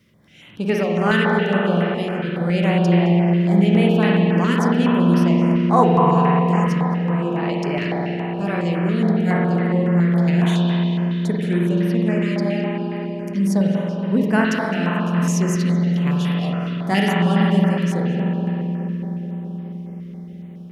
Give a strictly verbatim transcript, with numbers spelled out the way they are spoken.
Because a lot of people go, man, it's a great idea, and they may find lots of people who say, oh, wow, that's a great idea. But are they willing to part with their cold hard cash to prove that it's a great idea? And so we've got to have consistent cash flow. That is one of the things that